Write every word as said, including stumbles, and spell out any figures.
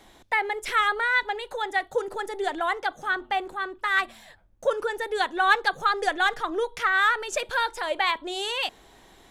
แต่มันช้ามากมันไม่ควรจะคุณควรจะเดือดร้อนกับความเป็นความตายคุณควรจะเดือดร้อนกับความเดือดร้อนของลูกค้าไม่ใช่เพิกเฉยแบบนี้